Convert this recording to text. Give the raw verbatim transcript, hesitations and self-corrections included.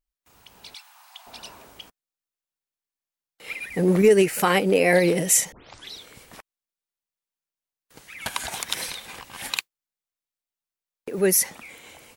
and really fine areas. It was